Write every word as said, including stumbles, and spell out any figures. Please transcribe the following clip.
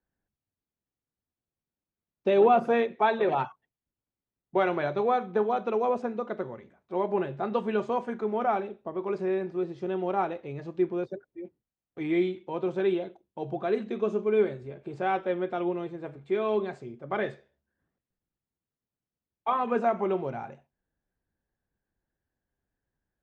Te voy a hacer par de bases. Bueno, mira, te, voy a, te, voy a, te lo voy a basar en dos categorías. Te lo voy a poner tanto filosófico y morales, para ver cuáles serían tus decisiones morales en esos tipos de escenarios. Y otro sería apocalíptico supervivencia. Quizás te meta alguno de ciencia ficción y así, ¿te parece? Vamos a empezar por los morales.